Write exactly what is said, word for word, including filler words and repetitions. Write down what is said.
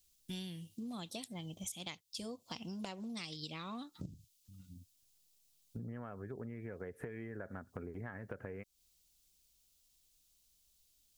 Ừ, đúng rồi, chắc là người ta sẽ đặt trước khoảng ba bốn ngày gì đó. Ừ. Nhưng mà ví dụ như kiểu cái series Lật Mặt của Lý Hải, tôi thấy